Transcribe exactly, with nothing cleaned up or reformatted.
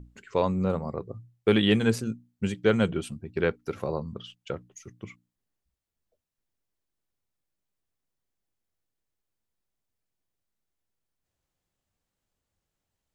Türkü falan dinlerim arada. Böyle yeni nesil müzikleri ne diyorsun peki? Rap'tir falandır, çarptır çurttur.